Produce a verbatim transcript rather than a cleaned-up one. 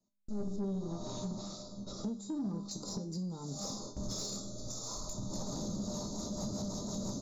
Включи мультик Фердинанд.